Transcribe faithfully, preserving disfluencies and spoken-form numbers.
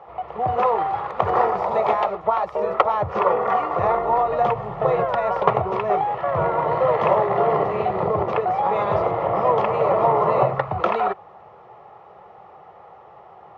Who knows? You know this nigga out of watch this patio. The alcohol level's way past the legal limit. Oh, we need a little bit of Spanish. Oh, here, oh, there.